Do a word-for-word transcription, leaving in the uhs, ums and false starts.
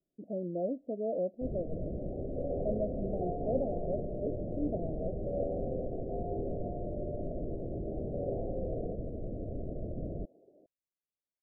contain no sugar or preservatives, and may combine fertilizer, oats, and biogas.